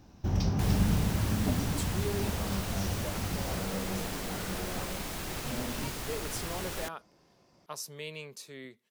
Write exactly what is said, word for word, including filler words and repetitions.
It's really, it's not about us meaning to